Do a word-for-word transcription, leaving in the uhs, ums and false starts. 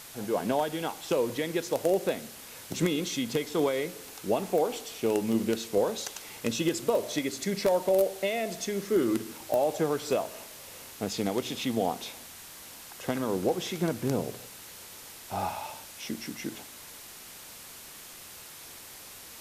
Do I? No, I do not. So Jen gets the whole thing, which means she takes away one forced. She'll move this for us. And she gets both. She gets two charcoal and two food all to herself. Let's see now, which did she want? I'm trying to remember, what was she going to build? Ah, shoot, shoot, shoot.